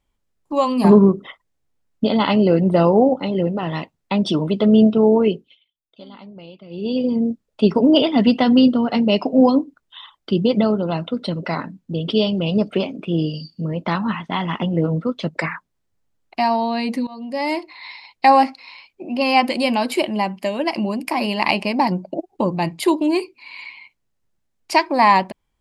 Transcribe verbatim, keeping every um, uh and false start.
Thương nhở. Ừ, nghĩa là anh lớn giấu, anh lớn bảo là anh chỉ uống vitamin thôi. Thế là anh bé thấy thì cũng nghĩ là vitamin thôi, anh bé cũng uống. Thì biết đâu được là thuốc trầm cảm. Đến khi anh bé nhập viện thì mới tá hỏa ra là anh lớn uống thuốc trầm cảm. Eo ơi thương thế. Eo ơi, nghe tự nhiên nói chuyện làm tớ lại muốn cày lại cái bản cũ của bản chung ấy. Chắc là